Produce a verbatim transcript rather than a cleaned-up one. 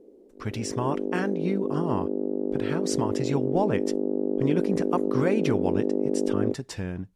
Pretty smart, and you are. But how smart is your wallet? When you're looking to upgrade your wallet, it's time to turn